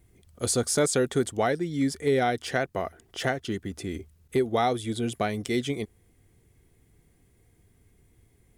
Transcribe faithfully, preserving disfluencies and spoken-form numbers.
a successor to its widely used A I chatbot, ChatGPT. It wows users by engaging in